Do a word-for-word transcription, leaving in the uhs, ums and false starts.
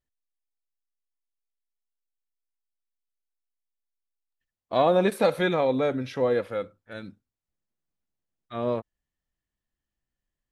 اه انا لسه قافلها والله من شويه فعلا يعني. اه